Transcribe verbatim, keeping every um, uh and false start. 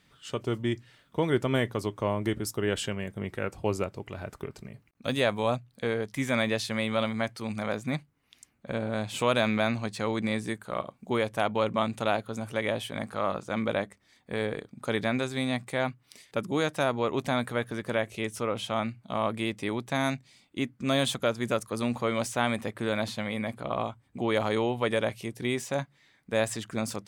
stb. Konkrétan melyek azok a gépészkori események, amiket hozzátok lehet kötni? Nagyjából ö, tizenegy esemény van, amit meg tudunk nevezni. Ö, sorrendben, hogyha úgy nézzük, a gólyatáborban találkoznak legelsőnek az emberek ö, kari rendezvényekkel. Tehát gólyatábor, utána következik a reg hétszorosan a gé té után. Itt nagyon sokat vitatkozunk, hogy most számít-e külön eseménynek a gólyahajó, vagy a reg hét része, de ezt is külön szoktuk